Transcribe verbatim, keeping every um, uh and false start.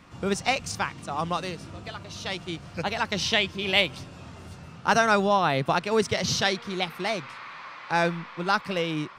With this X Factor, I'm like this. I get like a shaky, I get like a shaky leg. I don't know why, but I always get a shaky left leg. Um, well, luckily,